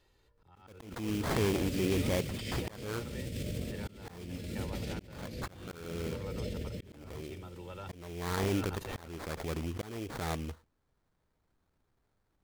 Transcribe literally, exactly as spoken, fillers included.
Uh, Thank you Sir Elaine at Shatter. On the line, but what are you running from?